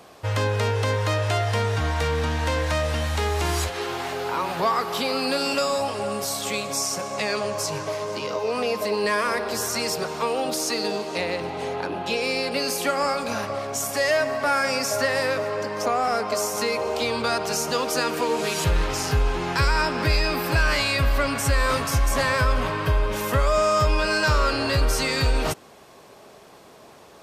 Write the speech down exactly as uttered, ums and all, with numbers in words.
Walking alone, the streets are empty. The only thing I can see is my own silhouette. I'm getting stronger, step by step. The clock is ticking, but there's no time for regrets. I've been flying from town to town, from London to